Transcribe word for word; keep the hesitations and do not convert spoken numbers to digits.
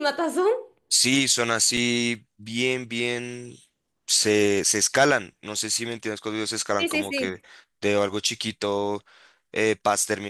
¿Matazón? Sí, son así bien, bien, se, se escalan. No sé si me entiendes, cuando digo se escalan Sí, sí, como que sí. de algo chiquito, eh, pas-